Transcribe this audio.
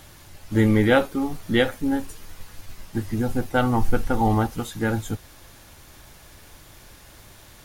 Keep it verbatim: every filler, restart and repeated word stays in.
De inmediato, Liebknecht decidió aceptar una oferta como maestro auxiliar en su escuela.